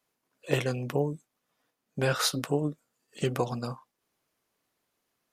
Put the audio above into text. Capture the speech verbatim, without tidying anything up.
Eilenburg, Merseburg et Borna.